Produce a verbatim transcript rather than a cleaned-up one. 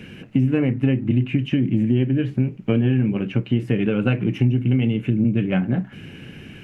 izlemeyip direkt bir iki üçü izleyebilirsin. Öneririm bu arada. Çok iyi seridir. Özellikle üçüncü film en iyi filmdir yani.